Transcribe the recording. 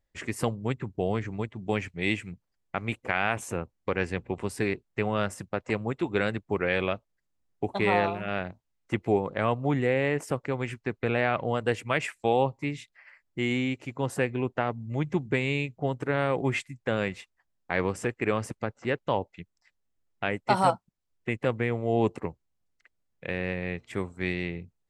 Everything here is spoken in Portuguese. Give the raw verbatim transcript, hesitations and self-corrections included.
Os que são muito bons, muito bons mesmo. A Mikasa, por exemplo, você tem uma simpatia muito grande por ela, porque Aham. ela, tipo, é uma mulher, só que ao mesmo tempo ela é uma das mais fortes e que consegue lutar muito bem contra os titãs. Aí você cria uma simpatia top. Aí tem, tam- Aham. tem também um outro, é, deixa eu ver.